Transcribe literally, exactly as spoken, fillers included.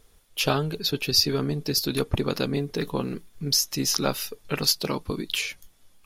Chang successivamente studiò privatamente con Mstislav Rostropovich.